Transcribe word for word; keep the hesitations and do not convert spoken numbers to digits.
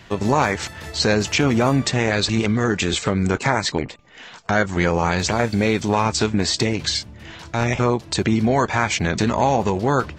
of life, says Cho Young-tae as he emerges from the casket. I've realized I've made lots of mistakes. I hope to be more passionate in all the work